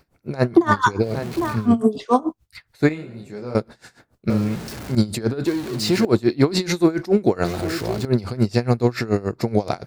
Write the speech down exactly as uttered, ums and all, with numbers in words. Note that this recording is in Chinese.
那你觉得？嗯，你说。所以你觉得，嗯，你觉得就其实我觉得，尤其是作为中国人来说，就是你和你先生都是中国来的，